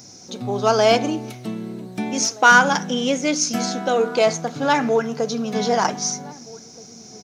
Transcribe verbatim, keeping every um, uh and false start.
de Pouso Alegre, Espala e exercício da Orquestra Filarmônica de Minas Gerais.